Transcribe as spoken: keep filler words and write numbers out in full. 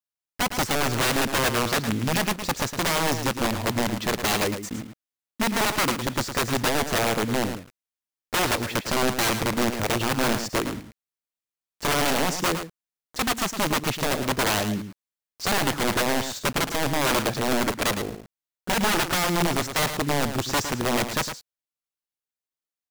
Tak se sami zvládnete levou zadní, může být při cestování s dětmi hodně vyčerpávající. Někdo natolik, že to zkazí běhe celé rodiny. To za ušetřenou pár drobných rozhodně nestojí. Co máme na mysli? Třeba cestní vlakiště na ubytování. Sama vykoupení sto procent veřejnou dopravou. Nebo lokálními zastávkovými busy se dvěma přes